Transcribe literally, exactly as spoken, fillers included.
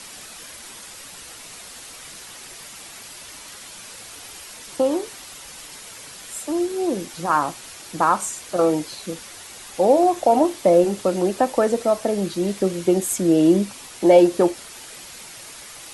Sim, sim, já, bastante. Oh, como tem, foi muita coisa que eu aprendi, que eu vivenciei, né, e que eu